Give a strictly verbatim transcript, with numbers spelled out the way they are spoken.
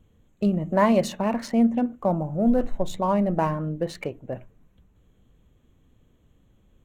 Yn it nije soarchsintrum komme hûndert folsleine banen beskikber.